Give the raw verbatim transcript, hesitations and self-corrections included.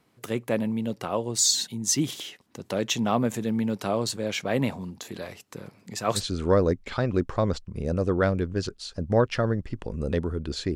trägt einen Minotaurus in sich. Der deutsche Name für den Minotaurus wäre Schweinehund vielleicht. Ist auch Missus Roylake kindly promised me another round of visits and more charming people in the neighborhood to see.